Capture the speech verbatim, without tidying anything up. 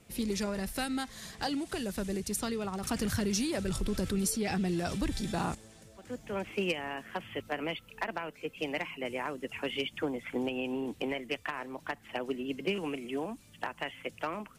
في لجان رفام المكلفة بالاتصال والعلاقات الخارجية بالخطوط التونسية أمل بورقيبة. الخطوط التونسية خصت برمجة أربعة وثلاثين رحلة لعودة حجاج تونس الميامين من البقاع المقدسة واللي يبدأوا من اليوم تسعة عشر سبتمبر